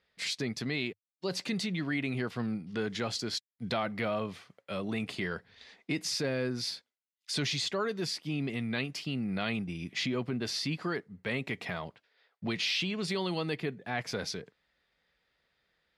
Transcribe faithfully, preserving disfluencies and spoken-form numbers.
interesting to me. Let's continue reading here from the justice dot gov uh, link here. It says, so she started this scheme in nineteen ninety. She opened a secret bank account, which she was the only one that could access it.